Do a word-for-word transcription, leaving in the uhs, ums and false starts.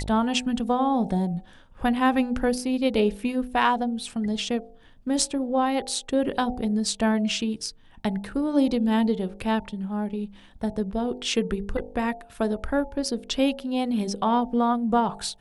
astonishment of all, then, when having proceeded a few fathoms from the ship, Mister Wyatt stood up in the stern sheets, and coolly demanded of Captain Hardy that the boat should be put back for the purpose of taking in his oblong box,